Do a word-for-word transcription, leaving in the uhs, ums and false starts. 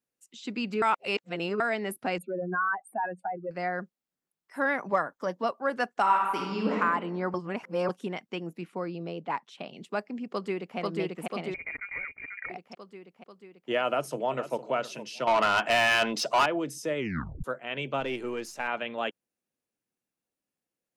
should be doing anywhere in this place where they're not satisfied with their current work? Like, what were the thoughts that you had in your looking at things before you made that change? What can people do to kind of do to kind of Yeah, that's a wonderful that's a question, wonderful Shauna. And I would say for anybody who is having like